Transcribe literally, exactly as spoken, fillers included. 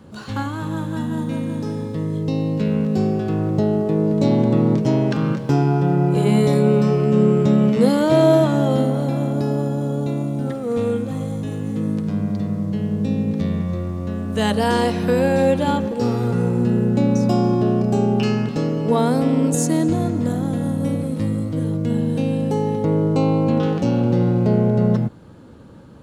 That I heard of once, once in a lullaby.